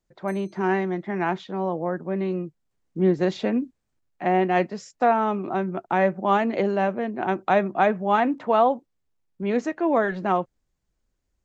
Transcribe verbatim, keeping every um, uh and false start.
twenty-time international award-winning musician. And I just, um, I'm, I've won eleven, I'm, I'm, I've won twelve music awards now.